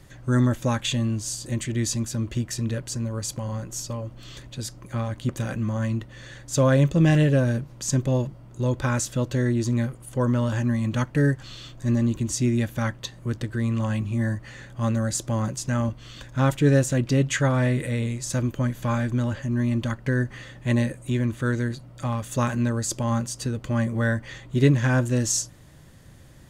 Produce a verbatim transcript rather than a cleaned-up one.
room reflections, introducing some peaks and dips in the response. So just uh, keep that in mind. So I implemented a simple low pass filter using a four millihenry inductor, and then you can see the effect with the green line here on the response. Now after this I did try a seven point five millihenry inductor, and it even further uh, flattened the response to the point where you didn't have this